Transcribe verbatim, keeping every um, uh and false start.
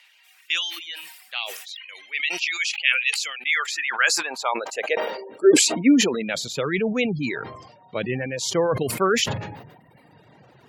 billion dollars. You know, women, Jewish candidates, or New York City residents on the ticket, groups usually necessary to win here. But in an historical first,